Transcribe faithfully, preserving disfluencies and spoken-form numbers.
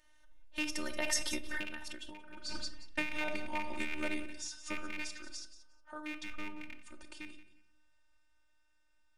hastily execute her master's orders, and having all in readiness for her mistress, hurried to her room for the key.